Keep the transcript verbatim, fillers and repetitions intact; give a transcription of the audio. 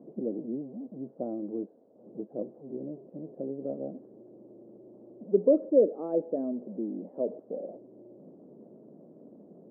that you you found was was helpful. Do you want to, can you tell us about that? The book that I found to be helpful